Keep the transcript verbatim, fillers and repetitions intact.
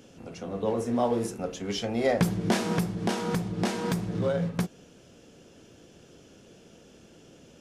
Znači ona dolazi malo iz... Znači više nije... To je...